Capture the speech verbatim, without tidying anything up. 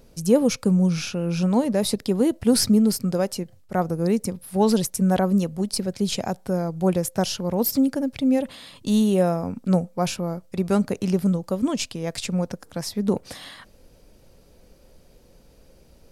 с девушкой, муж с женой, да, все-таки вы плюс-минус, ну давайте правда говорите, в возрасте наравне будьте, в отличие от более старшего родственника, например, и, ну, вашего ребенка или внука, внучки, я к чему это как раз веду.